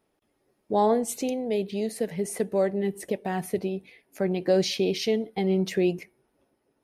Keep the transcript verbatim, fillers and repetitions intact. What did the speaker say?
Wallenstein made use of his subordinate's capacity for negotiation and intrigue.